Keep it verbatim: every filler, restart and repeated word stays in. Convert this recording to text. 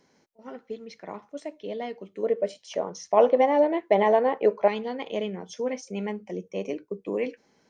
Kohal on filmis ka rahvuse, keele ja kultuuri positsioon, sest valgevenelane, venelane ja ukrainlane erinevad suuresti nii mentaliteedilt, kultuurilt...